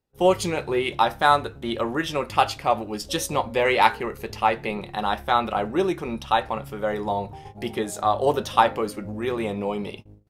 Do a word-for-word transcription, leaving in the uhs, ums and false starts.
Fortunately, I found that the original touch cover was just not very accurate for typing, and I found that I really couldn't type on it for very long because uh, all the typos would really annoy me.